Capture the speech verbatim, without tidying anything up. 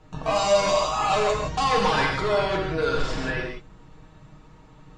Oh, oh, oh my goodness me.